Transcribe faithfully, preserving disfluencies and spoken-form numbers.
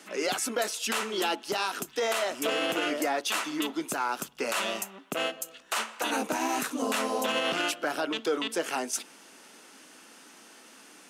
Яасан байс ч юм яг яах вэ? Яаж юуг нь заах вэ? Дараа байх мó. Ч байгаа нүдээр үзэх ханс.